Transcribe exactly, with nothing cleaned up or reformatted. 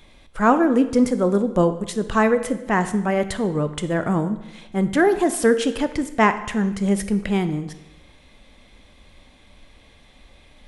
Prowler leaped into the little boat which the pirates had fastened by a tow rope to their own, and during his search he kept his back turned to his companions.